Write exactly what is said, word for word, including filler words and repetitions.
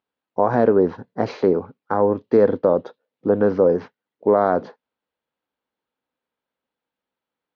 Oherwydd elliw awdurdod blynyddoedd gwlad.